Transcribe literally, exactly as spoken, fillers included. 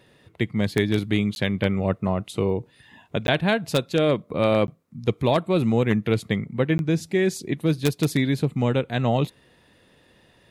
messages being sent and whatnot. So uh, that had such a uh, the plot was more interesting. But in this case, it was just a series of murder, and also